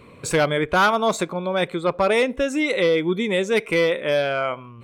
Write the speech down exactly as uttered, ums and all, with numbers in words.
se la meritavano, secondo me, chiusa parentesi, e l'Udinese che ehm,